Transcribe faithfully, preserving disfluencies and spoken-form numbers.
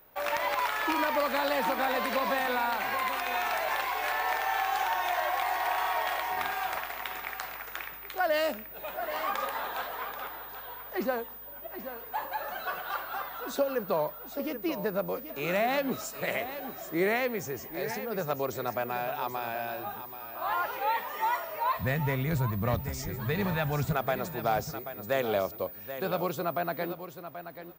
Τι να προκαλέσω καλέ την κοπέλα. Καλέ. Μισό λεπτό. Γιατί δεν θα μπορούσε. Ηρέμησε. Ηρέμησες. Εσύ δεν θα μπορούσε να πάει να... Δεν τελείωσα την πρόταση. Δεν είπα ότι δεν θα μπορούσε να πάει να σπουδάσει. Δεν λέω αυτό. Δεν θα μπορούσε να πάει να κάνει.